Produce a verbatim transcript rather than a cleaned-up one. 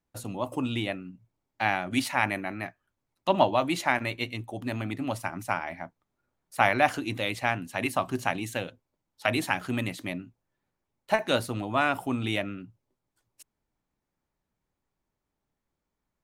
สมมุติว่าคุณเรียนอ่าวิชาในนั้นเนี่ยต้องบอกว่าวิชาใน เอ็น Group เนี่ยมันมีทั้งหมดสามสายครับสายแรกคือ Interaction สายที่สองคือสาย Research สายที่สามคือ Management ถ้าเกิดสมมุติว่าคุณเรียน